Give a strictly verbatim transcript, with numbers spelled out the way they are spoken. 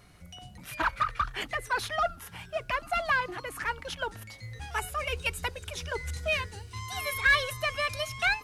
Das war Schlumpf. Ihr ganz allein hat es rangeschlupft. Was soll denn jetzt damit geschlupft werden? Dieses Ei ist ja wirklich ganz